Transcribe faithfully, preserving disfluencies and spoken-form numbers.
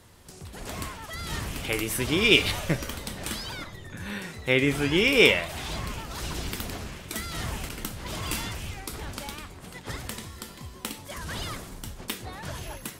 減りすぎ減りすぎ。